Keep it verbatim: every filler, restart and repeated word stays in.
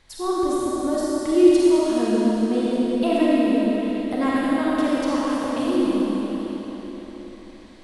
Swamp is the most beautiful home Megan ever knew, and I could not give it up for anything.